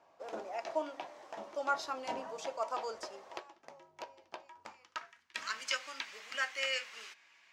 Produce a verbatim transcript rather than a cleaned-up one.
মানে এখন তোমার সামনে আমি বসে কথা বলছি, আমি যখন বুবুলাতে